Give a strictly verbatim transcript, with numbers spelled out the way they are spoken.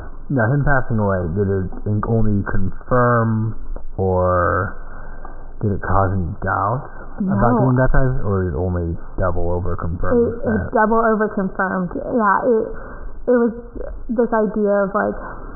Now, him passing away, did it only confirm or did it cause any doubt no. about getting baptized, or did it only double over confirm? It, it double over confirmed. Yeah, it it was this idea of like